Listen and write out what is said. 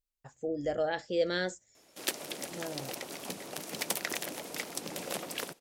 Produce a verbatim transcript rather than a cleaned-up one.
a full de rodaje y demás. No.